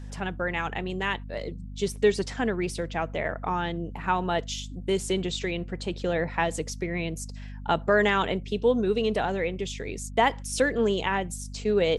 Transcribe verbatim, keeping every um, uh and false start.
ton of burnout. I mean, that uh, just, there's a ton of research out there on how much this industry in particular has experienced uh, burnout and people moving into other industries. That certainly adds to it.